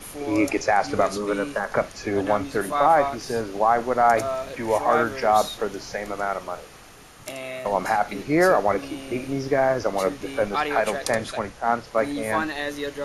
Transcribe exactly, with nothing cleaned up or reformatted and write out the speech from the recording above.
he gets asked about moving it back up to one thirty-five. He says, why would I do a harder job for the same amount of money? So I'm happy here. I want to keep beating these guys. I want to defend this title ten, twenty times if I can.